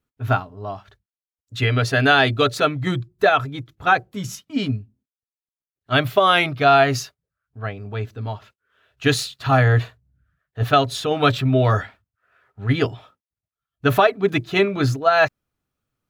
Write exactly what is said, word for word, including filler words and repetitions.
Val laughed. Jameis and I got some good target practice in. I'm fine, guys. Rain waved them off. Just tired. It felt so much more real. The fight with the kin was last